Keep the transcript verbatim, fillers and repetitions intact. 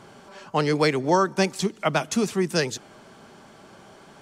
On your way to work, think about two or three things.